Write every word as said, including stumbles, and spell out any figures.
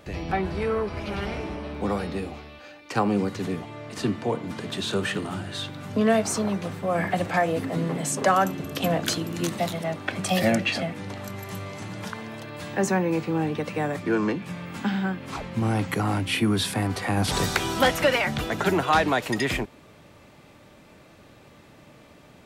Are you okay? What do I do? Tell me what to do. It's important that you socialize. You know, I've seen you before at a party, and this dog came up to you. You fed it a potato chip. I was wondering if you wanted to get together. You and me? Uh-huh. My God, she was fantastic. Let's go there. I couldn't hide my condition.